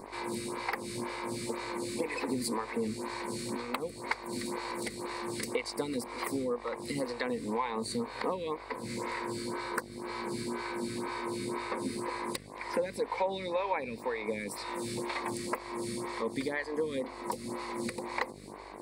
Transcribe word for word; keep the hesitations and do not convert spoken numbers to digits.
Maybe if we give it some R P M. Nope. It's done this before, but it hasn't done it in a while, so oh well. So that's a Kohler low idle for you guys. Hope you guys enjoyed.